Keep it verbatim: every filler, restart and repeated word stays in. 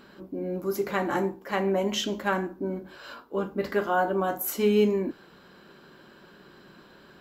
wo sie keinen, keinen Menschen kannten und mit gerade mal zehn